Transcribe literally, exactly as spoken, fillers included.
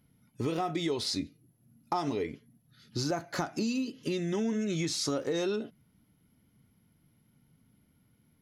ורבי יוסי, אמרי, זכאי אינון ישראל